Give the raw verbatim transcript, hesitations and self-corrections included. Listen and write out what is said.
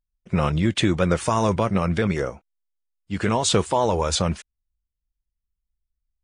on YouTube and the follow button on Vimeo. You can also follow us on